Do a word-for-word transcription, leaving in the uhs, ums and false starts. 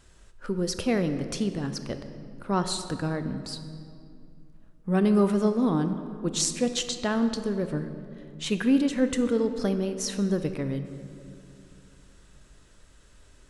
who was carrying the tea basket, crossed the gardens. Running over the lawn, which stretched down to the river, she greeted her two little playmates from the vicarage.